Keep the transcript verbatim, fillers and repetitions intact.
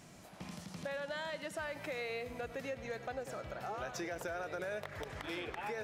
Pero nada, ellos saben que no tenían nivel para nosotras. Las chicas se van a tener que